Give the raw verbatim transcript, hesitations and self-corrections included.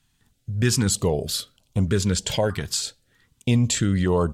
business goals and business targets into your